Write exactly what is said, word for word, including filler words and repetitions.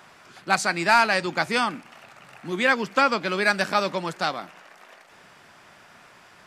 La sanidad, la educación. Me hubiera gustado que lo hubieran dejado como estaba.